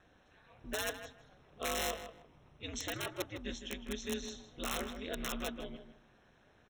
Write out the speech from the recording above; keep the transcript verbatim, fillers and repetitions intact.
that uh, in Senapati district, which is largely a Naga domain,